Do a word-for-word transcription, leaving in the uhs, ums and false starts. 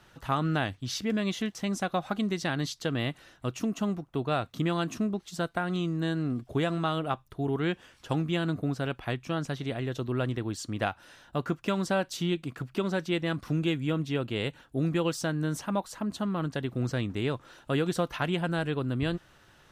다음 날 이 십여 명의 실체 행사가 확인되지 않은 시점에 충청북도가 김영한 충북지사 땅이 있는 고향마을 앞 도로를 정비하는 공사를 발주한 사실이 알려져 논란이 되고 있습니다. 급경사 지역, 급경사지에 대한 붕괴 위험 지역에 옹벽을 쌓는 삼억 삼천만 원짜리 공사인데요. 여기서 다리 하나를 건너면